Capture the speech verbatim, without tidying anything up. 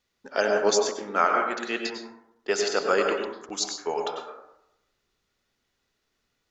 in einen rostigen Nagel getreten, der sich dabei durch den Fuß gebohrt hat.